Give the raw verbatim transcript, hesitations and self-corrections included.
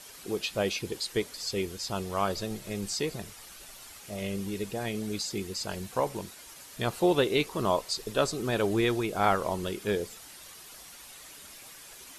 which they should expect to see the sun rising and setting. And yet again we see the same problem. Now for the equinox, it doesn't matter where we are on the Earth.